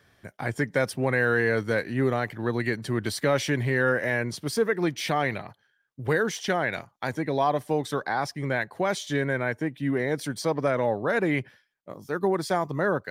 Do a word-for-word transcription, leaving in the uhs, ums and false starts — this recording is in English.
I think that's one area that you and I could really get into a discussion here, and specifically China. Where's China? I think a lot of folks are asking that question, and I think you answered some of that already. Uh, they're going to South America.